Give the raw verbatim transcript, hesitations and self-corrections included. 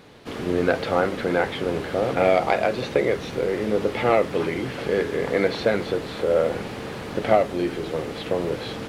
In that time between action and calm, uh, I, I just think it's uh, you know the power of belief. It, in a sense, it's uh, the power of belief is one of the strongest